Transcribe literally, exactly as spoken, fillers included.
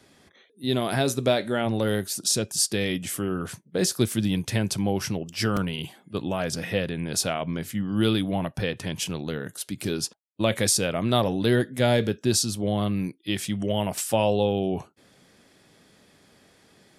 You know, it has the background lyrics that set the stage for basically for the intense emotional journey that lies ahead in this album if you really want to pay attention to lyrics. Because, like I said, I'm not a lyric guy, but this is one if you want to follow